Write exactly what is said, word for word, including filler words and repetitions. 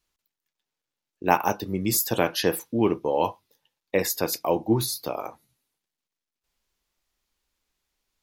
La administra ĉefurbo estas Augusta.